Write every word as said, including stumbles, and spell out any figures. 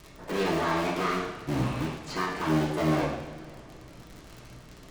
เรียบร้อยนะคะชอบคำนี้จังเลย